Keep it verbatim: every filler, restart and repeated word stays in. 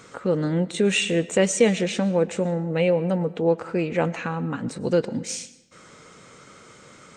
可能就是在现实生活中没有那么多可以让他满足的东西。